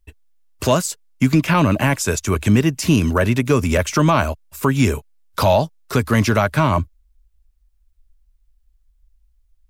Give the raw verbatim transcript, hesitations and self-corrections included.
Plus, you can count on access to a committed team ready to go the extra mile for you. Call, click Grainger dot com,